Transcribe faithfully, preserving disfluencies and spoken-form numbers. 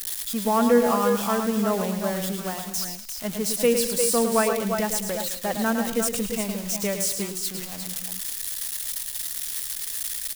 He wandered on, hardly knowing where he went, and his face was so white and desperate that none of his companions dared speak to him.